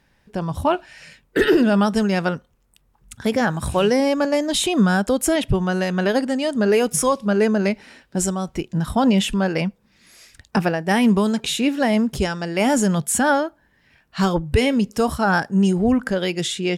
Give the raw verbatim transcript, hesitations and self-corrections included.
את המחול, ואמרתם לי, אבל רגע, המחול מלא נשים, מה את רוצה? יש פה מלא, מלא רקדניות, מלא יוצרות, מלא מלא. ואז אמרתי, נכון, יש מלא, אבל עדיין בואו נקשיב להם, כי המלא הזה נוצר הרבה מתוך הניהול כרגע שיש